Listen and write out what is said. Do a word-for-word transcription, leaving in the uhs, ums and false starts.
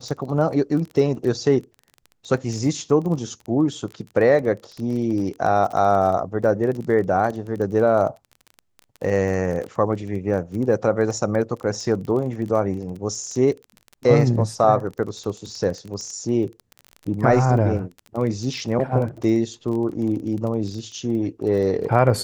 você como não, eu, eu entendo, eu sei. Só que existe todo um discurso que prega que a, a verdadeira liberdade, a verdadeira é, forma de viver a vida é através dessa meritocracia do individualismo. Você é responsável é. pelo seu sucesso. Você e mais cara, ninguém. Não existe nenhum cara, contexto e, e não existe... É... Cara,